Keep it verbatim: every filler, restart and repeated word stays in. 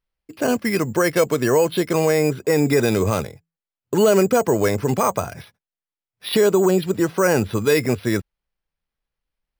It's time for you to break up with your old chicken wings and get a new honey. Lemon pepper wing from Popeyes. Share the wings with your friends so they can see it.